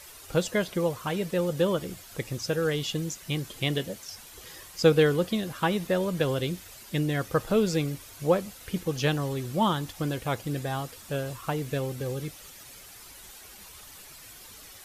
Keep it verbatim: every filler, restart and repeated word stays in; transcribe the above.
PostgreSQL high availability, the considerations and candidates. So they're looking at high availability, and they're proposing what people generally want when they're talking about uh, high availability